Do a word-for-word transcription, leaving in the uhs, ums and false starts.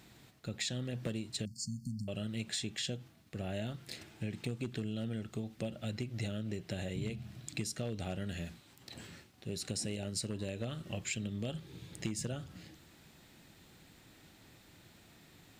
कक्षा में परिचर्चा के दौरान एक शिक्षक प्रायः लड़कियों की तुलना में लड़कों पर अधिक ध्यान देता है, यह किसका उदाहरण है? तो इसका सही आंसर हो जाएगा ऑप्शन नंबर तीसरा,